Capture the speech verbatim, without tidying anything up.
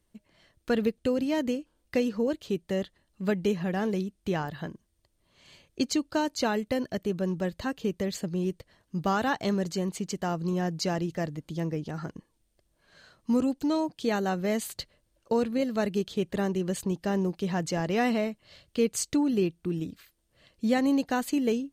ਪਰ ਵਿਕਟੋਰੀਆ ਦੇ ਕਈ ਹੋਰ ਖੇਤਰ ਵੱਡੇ ਹੜ੍ਹਾਂ ਲਈ ਤਿਆਰ ਹਨ। ਇਚੁਕਾ, ਚਾਰਲਟਨ ਅਤੇ ਬਨਬਰਥਾ ਖੇਤਰ ਸਮੇਤ ਬਾਰਾਂ ਐਮਰਜੈਂਸੀ ਚੇਤਾਵਨੀਆਂ ਜਾਰੀ ਕਰ ਦਿੱਤੀਆਂ ਗਈਆਂ ਹਨ। ਮੋਰੂਪਨੋ, ਕਿਆਲਾ ਵੈਸਟ, ਔਰਵਿਲ ਵਰਗੇ ਖੇਤਰਾਂ ਦੇ ਵਸਨੀਕਾਂ ਨੂੰ ਕਿਹਾ ਜਾ ਰਿਹਾ ਹੈ ਕਿ it's too late to leave, ਯਾਨੀ ਨਿਕਾਸੀ ਲਈ